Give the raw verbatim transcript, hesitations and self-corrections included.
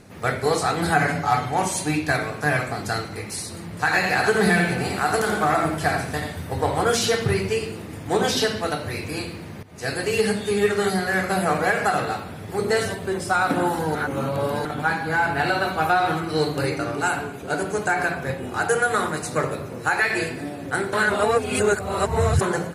But those unheard R more sweeter ಅಂತ ಹೇಳ್ತಾನೆ John ಕೇಟ್ಸ್. ಹಾಗಾಗಿ ಅದನ್ನು ಹೇಳ್ತೀನಿ, ಅದನ್ನು ಬಹಳ ಮುಖ್ಯ ಆಗುತ್ತೆ. ಒಬ್ಬ ಮನುಷ್ಯ ಪ್ರೀತಿ, ಮನುಷ್ಯತ್ವದ ಪ್ರೀತಿ, ಜಗದಿ ಹತ್ತಿ ಹಿಡಿದು ಅವ್ರು ಹೇಳ್ತಾರಲ್ಲ, ಮುದ್ದೆ ಸೊಪ್ಪಿನ ಸಾರು ಭಾಗ್ಯ ನೆಲದ ಪದ ನಮ್ದು ಬರೀತಾರಲ್ಲ, ಅದಕ್ಕೂ ತಾಕತ್ ಬೇಕು, ಅದನ್ನ ನಾವು ಮೆಚ್ಕೊಳ್ಬೇಕು. ಹಾಗಾಗಿ ಅಂತ